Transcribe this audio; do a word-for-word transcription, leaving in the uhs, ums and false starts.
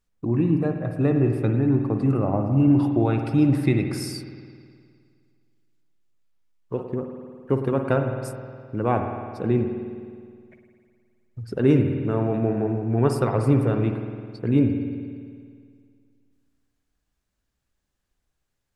قولي لي تلات افلام للفنان القدير العظيم خواكين فينيكس. شفتي بقى شفتي بقى الكلام. اللي بعده اساليني. اساليني، ده م- م- م- ممثل عظيم في امريكا. اساليني.